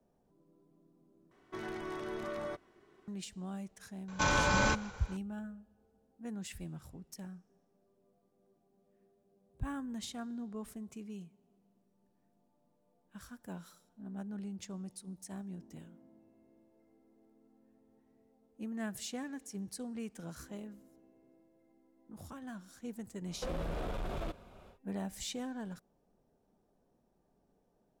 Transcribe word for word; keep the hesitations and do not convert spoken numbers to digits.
לשמוע אתכם נושמים פנימה ונושפים החוצה. פעם נשמנו באופן טבעי. אחר כך למדנו לנשום מצומצם יותר. אם נאפשר לצמצום להתרחב, נוכל להרחיב את הנשימה ולאפשר לה